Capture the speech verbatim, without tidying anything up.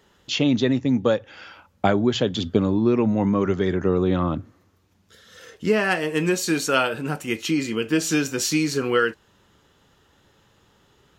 change anything, but I wish I'd just been a little more motivated early on. Yeah, and, and this is, uh, not to get cheesy, but this is the season where